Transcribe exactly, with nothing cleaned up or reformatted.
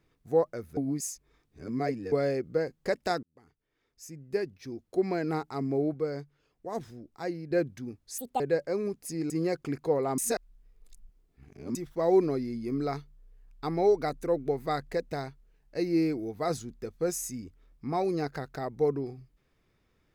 vɔ eve wusi hema yi le wɔe be ketagba si de dzo kome na amewo be woaʋu ayi ɖe du si te ɖe eŋuti si nye klikɔ la se. Esi ƒeawo nɔ yiyim la, amewo gatrɔ gbɔ va keta eye wòva zu teƒe si mawunyakaka bɔ ɖo.